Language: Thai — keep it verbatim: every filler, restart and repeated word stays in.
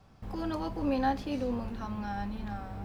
กูนึกว่ากูมีหน้าที่ดูมึงทำงานนี่นะ